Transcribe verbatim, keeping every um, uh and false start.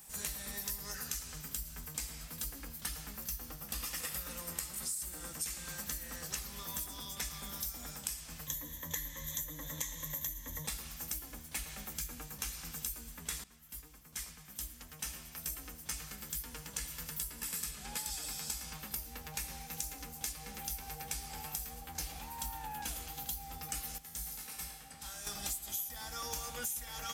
A shadow